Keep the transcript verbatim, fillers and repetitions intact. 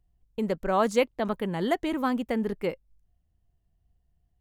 இந்த ப்ராஜெக்ட் நமக்கு நல்ல பேர் வாங்கி தந்திருக்கு.